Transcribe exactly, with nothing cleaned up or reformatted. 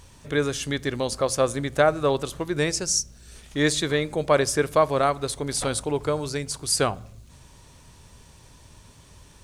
Empresa Schmidt Irmãos Calçados Limitada e da outras providências. Este vem com parecer favorável das comissões. Colocamos em discussão.